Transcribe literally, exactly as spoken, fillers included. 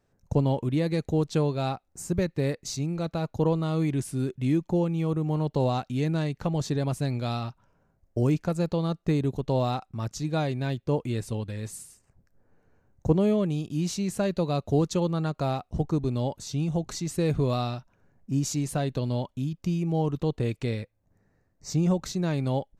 この売上好調がすべて新型コロナウイルス流行によるものとは言えないかもしれませんが、追い風となっていることは間違いないと言えそうです。このように イーシー サイトが好調な中、北部の新北市政府は イーシー サイトの イーティー モールと提携。新北市内の